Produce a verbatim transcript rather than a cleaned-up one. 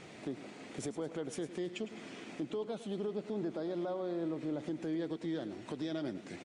que, que se pueda esclarecer este hecho. En todo caso, yo creo que esto es un detalle al lado de lo que la gente vivía cotidiana, cotidianamente.